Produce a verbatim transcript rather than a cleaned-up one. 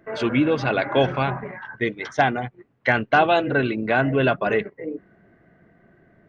subidos a la cofa de mesana, cantaban relengando el aparejo.